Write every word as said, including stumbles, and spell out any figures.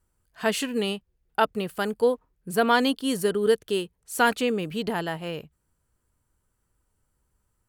حشر نے اپنے فن کو زمانے کی ضرورت کے سانچے میں بھی ڈھالا ہے ۔